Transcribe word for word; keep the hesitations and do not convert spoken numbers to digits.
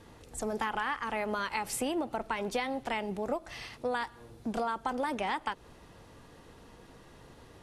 Sementara Arema F C memperpanjang tren buruk la delapan laga tak